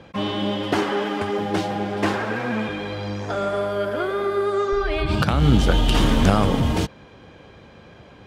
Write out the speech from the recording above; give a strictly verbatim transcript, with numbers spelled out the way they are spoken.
神崎直。